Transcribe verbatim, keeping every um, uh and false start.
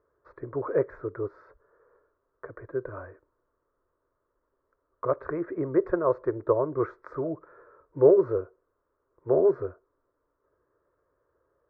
aus dem Buch Exodus, Kapitel drei. Gott rief ihm mitten aus dem Dornbusch zu: Mose, Mose.